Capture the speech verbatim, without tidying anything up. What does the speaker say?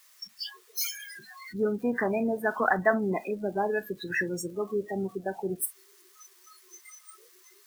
byumvikane neza ko Adamu na Eva bari bafite ubushobozi bwo guhitamo kudakora icyaha